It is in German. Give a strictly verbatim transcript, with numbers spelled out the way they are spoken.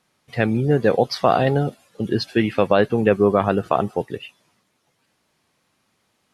Termine der Ortsvereine und ist für die Verwaltung der Bürgerhalle verantwortlich.